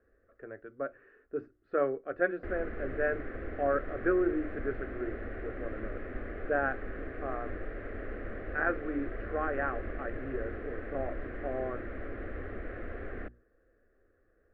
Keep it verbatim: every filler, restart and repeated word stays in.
connected. But this, so attention span, and then our ability to disagree with one another. That um, as we try out ideas or thoughts on